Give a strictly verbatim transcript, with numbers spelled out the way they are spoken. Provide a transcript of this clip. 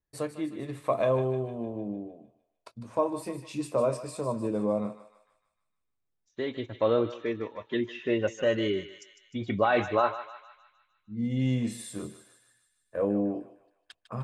Só que ele fa- é o. Fala do cientista lá, esqueci o nome dele agora. Sei quem tá falando, que fez o- aquele que fez a série Pink Blinds lá. Isso. É o.